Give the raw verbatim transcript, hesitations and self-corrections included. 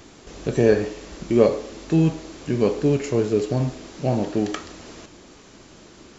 okay you got two you got two choices one one or two